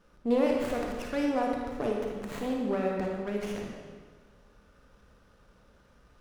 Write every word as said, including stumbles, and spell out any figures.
Near it sat a tray-legged plate with the same ware decoration.